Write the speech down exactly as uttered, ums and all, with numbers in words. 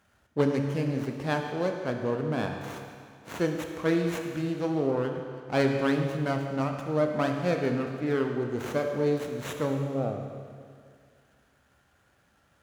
When the king is a Catholic, I go to Mass. Since, praised be the Lord, I have brains enough not to let my head interfere with the set ways of the stone wall.